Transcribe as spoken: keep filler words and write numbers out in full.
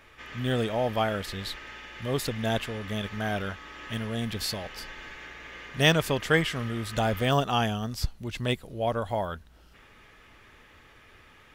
nearly all viruses, most of natural organic matter, and a range of salts. Nanofiltration removes divalent ions, which make water hard.